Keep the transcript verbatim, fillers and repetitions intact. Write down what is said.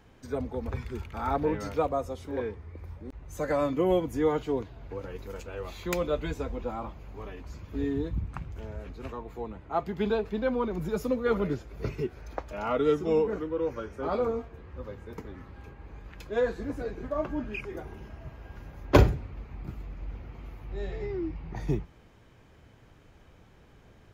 Mkoma. Ah, muruti tabasa sure. Saka ndo mudziyo wacho. Alright, alright aiwa. Sure ndatwesa kutara. Alright. Eh. Eh, ndinoka kufona. Ah, pinde pinde muone mudziyo sono kuyafundisa. Ah, uripo ungorova excited. Hello. Ova excited. Eh, zvirisa ndikafundisika. Eh.